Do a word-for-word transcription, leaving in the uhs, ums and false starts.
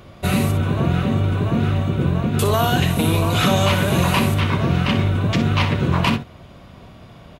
Flying high.